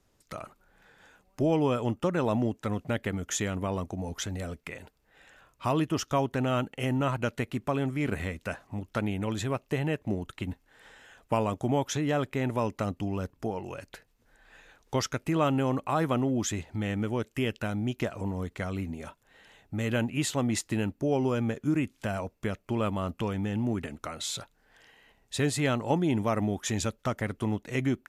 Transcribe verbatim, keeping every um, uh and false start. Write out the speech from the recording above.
Puolue on todella muuttanut näkemyksiään vallankumouksen jälkeen. Hallituskautenaan Ennahda teki paljon virheitä, mutta niin olisivat tehneet muutkin. Vallankumouksen jälkeen valtaan tulleet puolueet. Koska tilanne on aivan uusi, me emme voi tietää, mikä on oikea linja. Meidän islamistinen puolueemme yrittää oppia tulemaan toimeen muiden kanssa. Sen sijaan omiin varmuuksiinsa takertunut Egypti